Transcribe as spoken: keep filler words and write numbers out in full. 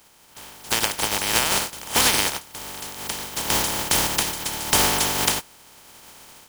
de la comunidad judía.